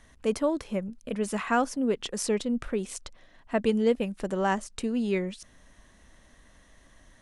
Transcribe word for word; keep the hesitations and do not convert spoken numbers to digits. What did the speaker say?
They told him it was the house in which a certain priest had been living for the last two years.